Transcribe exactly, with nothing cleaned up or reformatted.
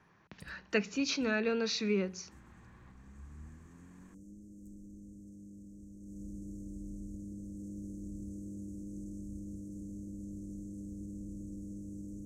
Токсичная Алена Швец.